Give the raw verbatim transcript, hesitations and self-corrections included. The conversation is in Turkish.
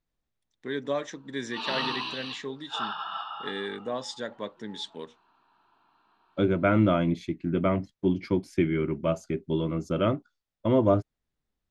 Böyle daha çok bir de zeka gerektiren iş olduğu için e, daha sıcak baktığım bir spor. Aga ben de aynı şekilde. Ben futbolu çok seviyorum basketbola nazaran. Ama